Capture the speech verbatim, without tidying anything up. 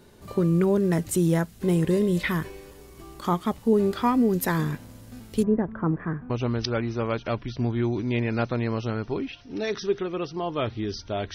คุณนุ่นและเจี๊ยบในเรื่องนี้ค่ะขอขอบคุณข้อมูลจากที่นี่ .com ค่ะ Możemy zrealizować, a opis mówił, nie, nie, na to nie możemy pójść? No jak zwykle w rozmowach jest tak,